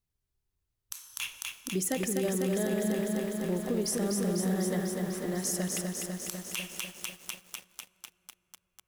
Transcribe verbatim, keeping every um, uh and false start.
Bisatu bya munaana bw'okubisa munaana na ssatu.